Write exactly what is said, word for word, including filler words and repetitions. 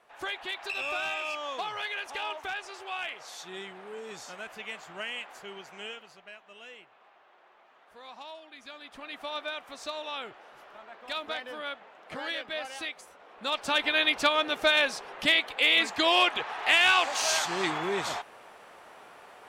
Free kick to the oh. Faz. I reckon it's going oh. Faz's way. Gee whiz. And that's against Rance, who was nervous about the lead. For a hold, he's only twenty-five out for Solo. Back going back Brandon. for a career Brandon, best right sixth. Not taking any time, the Faz. Kick is good. Ouch. Gee whiz.